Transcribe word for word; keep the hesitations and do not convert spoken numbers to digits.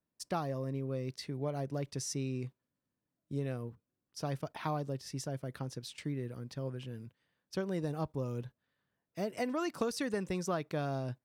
style anyway to what I'd like to see, you know, sci-fi, how I'd like to see sci-fi concepts treated on television, certainly than Upload, and, and really closer than things like, uh,